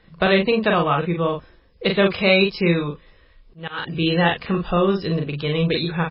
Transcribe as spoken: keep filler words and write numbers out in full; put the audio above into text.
But I think that a lot of people, it's okay to not be that composed in the beginning, but you have